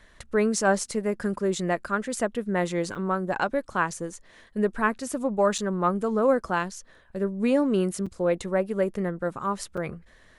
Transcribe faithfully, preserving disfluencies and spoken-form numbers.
brings us to the conclusion that contraceptive measures among the upper classes and the practice of abortion among the lower class are the real means employed to regulate the number of offspring.